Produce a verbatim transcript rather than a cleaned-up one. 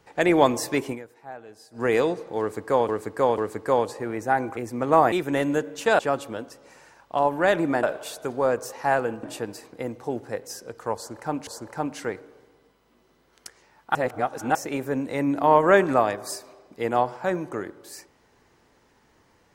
Anyone speaking of hell as real, or of a God, or of a God, or of a God who is angry, is malign. Even in the church judgment, are rarely mentioned the words hell and mentioned in pulpits across the country. And that's even in our own lives, in our home groups.